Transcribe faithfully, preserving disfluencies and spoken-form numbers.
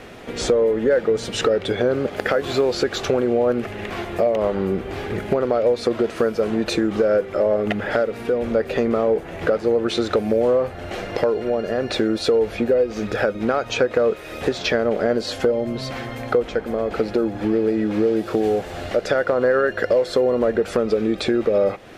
So yeah, go subscribe to him. Kaijuzilla six twenty-one, um, one of my also good friends on YouTube that um, had a film that came out, Godzilla versus. Gamora, part one and two. So if you guys have not checked out his channel and his films, go check them out because they're really, really cool. Attack on Eric, also one of my good friends on YouTube. Uh,